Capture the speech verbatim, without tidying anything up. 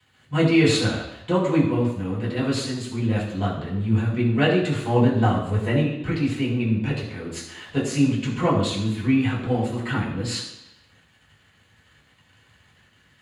My dear sir, don't we both know that ever since we left London you have been ready to fall in love with any pretty thing in petticoats that seemed to promise you three ha'porth of kindness?